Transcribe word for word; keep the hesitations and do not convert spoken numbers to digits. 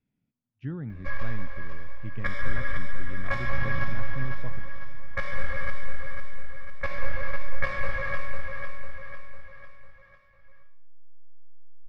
During his playing career, he gained selection for the United States national soccer team.